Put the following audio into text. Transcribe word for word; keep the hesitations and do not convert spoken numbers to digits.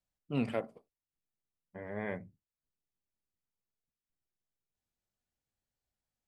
อืมครับอ่า